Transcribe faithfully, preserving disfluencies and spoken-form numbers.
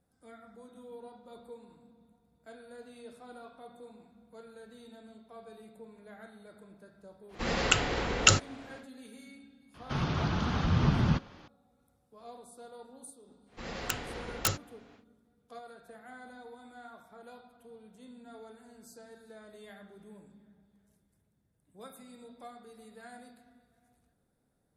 اعبدوا ربكم الذي خلقكم والذين من قبلكم لعلكم تتقون. من أجله خلق وأرسل الرسل وأرسل الكتب. قال تعالى: وما خلقت الجن والإنس إلا ليعبدون. وفي مقابل ذلك